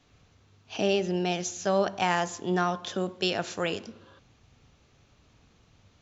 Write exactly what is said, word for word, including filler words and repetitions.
He is made so as not to be afraid.